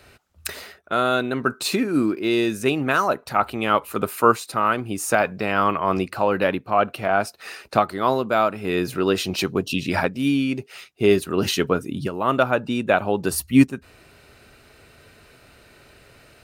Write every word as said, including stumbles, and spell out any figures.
Uh, number two is Zayn Malik talking out for the first time. He sat down on the Call Her Daddy podcast, talking all about his relationship with Gigi Hadid, his relationship with Yolanda Hadid, that whole dispute that